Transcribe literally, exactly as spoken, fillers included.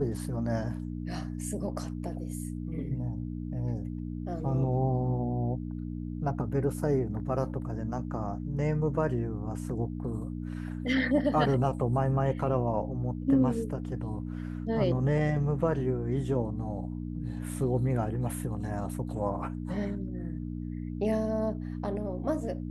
ですよね。いや、すごかったです。うん。ね、ええ、ああの、のーなんかベルサイユのバラとかでなんかネームバリューはすごくあるなと前々からは思ってましうん、たけど、あのはい。ネームバリュー以上の凄みがありますよね、あそこは。うん。いやー、あの、まず